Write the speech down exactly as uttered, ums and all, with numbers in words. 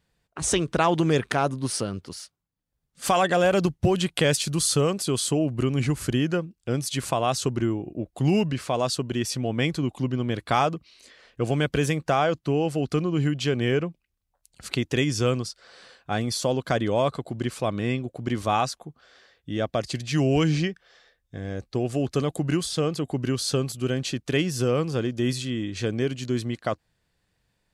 a central do mercado do Santos. Fala, galera do podcast do Santos, eu sou o Bruno Gilfrida. Antes de falar sobre o, o clube, falar sobre esse momento do clube no mercado, eu vou me apresentar. Eu tô voltando do Rio de Janeiro, fiquei três anos aí em solo carioca, cobri Flamengo, cobri Vasco, e a partir de hoje estou é, voltando a cobrir o Santos. Eu cobri o Santos durante três anos, ali desde janeiro de dois mil e quatorze.